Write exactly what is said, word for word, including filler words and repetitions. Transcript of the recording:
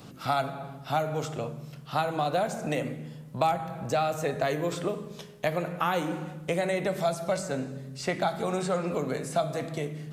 হার হার বসলো, হার mother's name, but যা আছে তাই বসলো। এখন আই এখানে এটা ফার্স্ট পার্সন, সে কাকে অনুসরণ করবে? সাবজেক্টকে।